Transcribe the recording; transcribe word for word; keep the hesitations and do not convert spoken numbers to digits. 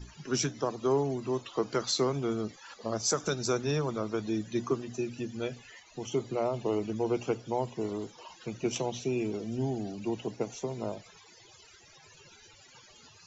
Brigitte Bardot ou d'autres personnes. À certaines années, on avait des, des comités qui venaient pour se plaindre des mauvais traitements que on était censés, nous ou d'autres personnes, à,